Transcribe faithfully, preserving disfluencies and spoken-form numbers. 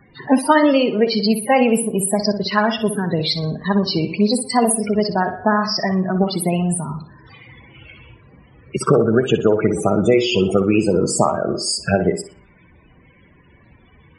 And finally, Richard, you've fairly recently set up a charitable foundation, haven't you? Can you just tell us a little bit about that and, and what its aims are? It's called the Richard Dawkins Foundation for Reason and Science, and it's